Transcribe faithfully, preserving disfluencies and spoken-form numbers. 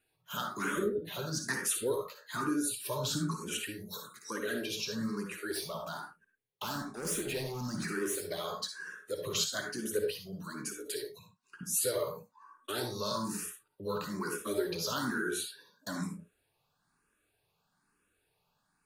How, how does X work? How does the pharmaceutical industry work? Like, I'm just genuinely curious about that. I'm also genuinely curious about the perspectives that people bring to the table. So I love working with other designers and